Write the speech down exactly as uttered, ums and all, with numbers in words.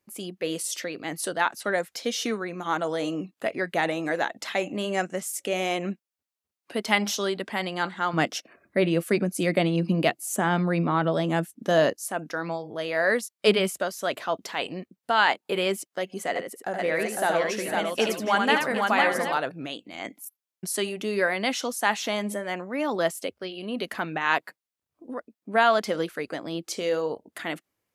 based treatment. So that sort of tissue remodeling that you're getting, or that tightening of the skin, potentially depending on how much radio frequency you're getting, you can get some remodeling of the subdermal layers. It is supposed to like help tighten, but it is, like you said, it's a very it's subtle very treatment. Subtle it's one that requires a lot of maintenance. So you do your initial sessions, and then realistically, you need to come back r- relatively frequently to kind of